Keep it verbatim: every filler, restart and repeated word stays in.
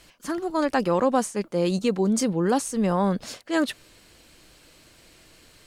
상품권을 딱 열어봤을 때 이게 뭔지 몰랐으면 그냥